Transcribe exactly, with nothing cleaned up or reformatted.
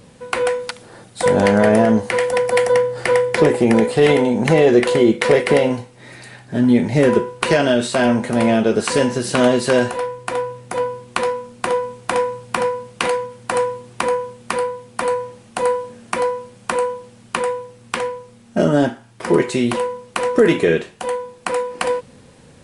So there I am clicking the key, and you can hear the key clicking, and you can hear the piano sound coming out of the synthesizer. And they're pretty, pretty good.